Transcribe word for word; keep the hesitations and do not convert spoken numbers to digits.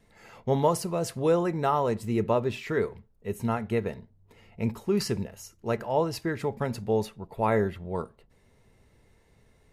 While most of us will acknowledge the above is true, it's not given. Inclusiveness, like all the spiritual principles, requires work.